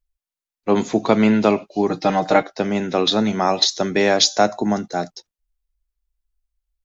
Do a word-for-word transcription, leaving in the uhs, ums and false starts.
L'enfocament del curt en el tractament dels animals també ha estat comentat.